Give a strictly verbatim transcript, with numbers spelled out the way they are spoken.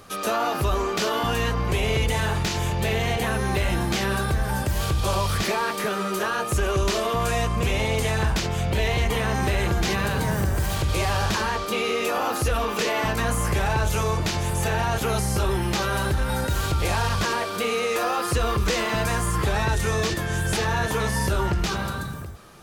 Что волнует меня, меня, меня? Ох, как она целует меня, меня, меня. Я от нее все время схожу, схожу с ума. Я от нее все время схожу, схожу с ума.